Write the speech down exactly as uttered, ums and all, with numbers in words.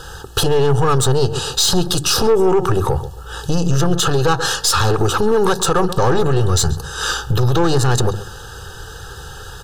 비 내린 호남선이 신익기 추모호로 불리고 이 유정천리가 사 일구 혁명가처럼 널리 불린 것은 누구도 예상하지 못